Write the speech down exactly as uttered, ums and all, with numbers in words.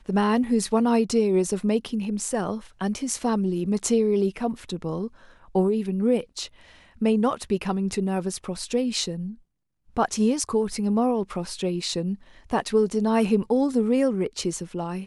The man whose one idea is of making himself and his family materially comfortable, or even rich, may not be coming to nervous prostration, but he is courting a moral prostration that will deny him all the real riches of life.